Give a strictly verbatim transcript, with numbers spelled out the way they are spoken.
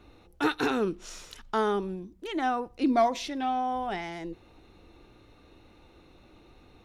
um, you know, emotional and